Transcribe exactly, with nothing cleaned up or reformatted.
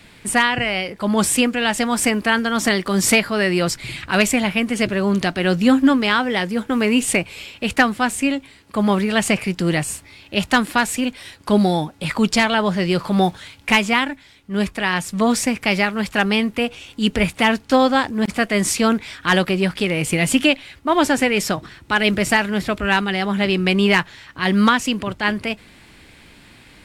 Como siempre lo hacemos, centrándonos en el consejo de Dios. A veces la gente se pregunta, pero Dios no me habla, Dios no me dice. Es tan fácil como abrir las Escrituras. Es tan fácil como escuchar la voz de Dios, como callar nuestras voces, callar nuestra mente y prestar toda nuestra atención a lo que Dios quiere decir. Así que vamos a hacer eso. Para empezar nuestro programa, le damos la bienvenida al más importante